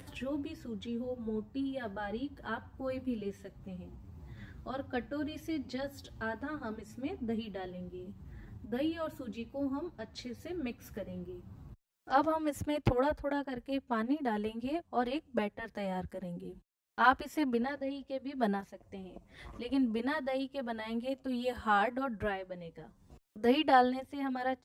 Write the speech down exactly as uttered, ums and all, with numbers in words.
जो भी सूजी हो, मोटी या बारीक, आप कोई भी ले सकते हैं। और कटोरी से जस्ट आधा हम इसमें दही डालेंगे। दही और सूजी को हम अच्छे से मिक्स करेंगे। अब हम इसमें थोड़ा थोड़ा करके पानी डालेंगे और एक बैटर तैयार करेंगे। आप इसे बिना दही के भी बना सकते हैं, लेकिन बिना दही के बनाएंगे तो ये हार्ड और ड्राई बनेगा। दही डालने से हमारा